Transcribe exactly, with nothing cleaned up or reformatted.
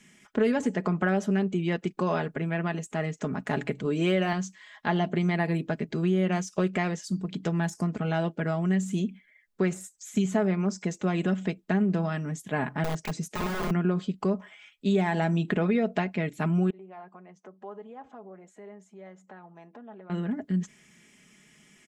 Pero ibas y te comprabas un antibiótico al primer malestar estomacal que tuvieras, a la primera gripa que tuvieras. Hoy cada vez es un poquito más controlado, pero aún así, pues sí sabemos que esto ha ido afectando a, nuestra, a nuestro sistema inmunológico y a la microbiota, que está muy ligada con esto. ¿Podría favorecer en sí a este aumento en la levadura?